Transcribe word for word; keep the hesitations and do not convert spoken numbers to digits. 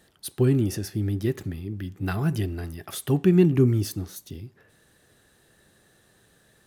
spojený se svými dětmi, být naladěn na ně a vstoupím jen do místnosti,